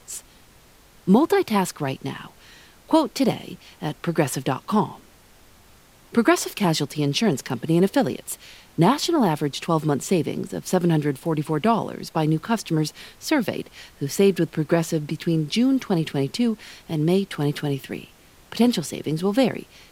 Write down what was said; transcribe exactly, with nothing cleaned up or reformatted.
Multitask right now. Quote today at Progressive dot com. Progressive Casualty Insurance Company and Affiliates. National average twelve-month savings of seven hundred forty-four dollars by new customers surveyed who saved with Progressive between June twenty twenty-two and May twenty twenty-three. Potential savings will vary.